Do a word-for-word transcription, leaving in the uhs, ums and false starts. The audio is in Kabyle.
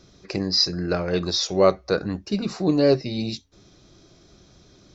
Akken selleɣ i leṣwat n tilifunat yeččuren.